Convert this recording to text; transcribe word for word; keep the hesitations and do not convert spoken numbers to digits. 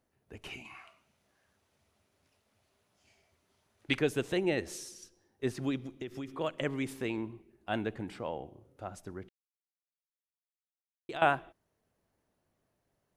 the King. Because the thing is, is we've, if we've got everything under control, Pastor Richard, we are